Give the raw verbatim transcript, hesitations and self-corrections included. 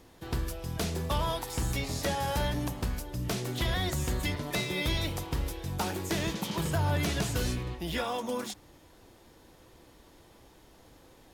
Oksijen kesti beni, artık uzaylısın yağmur.